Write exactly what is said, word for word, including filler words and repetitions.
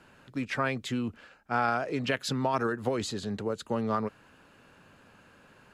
trying to uh, inject some moderate voices into what's going on.